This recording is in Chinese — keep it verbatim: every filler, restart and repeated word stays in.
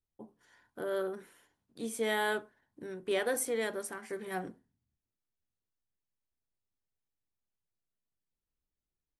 呃，一些嗯别的系列的丧尸片。